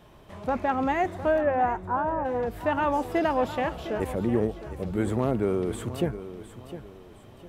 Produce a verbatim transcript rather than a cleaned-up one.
va permettre à faire avancer la recherche. Les familles ont besoin de soutien.